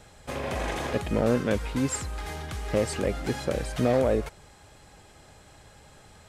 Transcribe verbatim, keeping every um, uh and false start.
At the moment my piece has like this size. Now I